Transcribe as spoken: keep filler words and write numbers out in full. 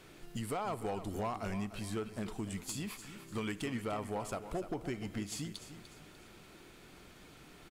Il va avoir droit à un épisode introductif dans lequel il va avoir sa propre péripétie